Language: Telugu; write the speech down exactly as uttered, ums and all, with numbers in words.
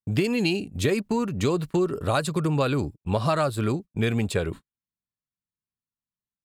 దీనిని జైపూర్, జోధ్పూర్ రాజకుటుంబాలు, మహారాజులు నిర్మించారు.